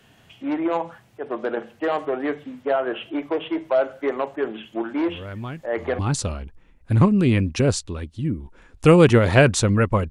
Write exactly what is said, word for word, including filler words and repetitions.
Και τον τελευταίο το δύο χιλιάδες είκοσι υπάρχει ενώπιον της Βουλής. My side, and only in just like you, throw at your head some repartee.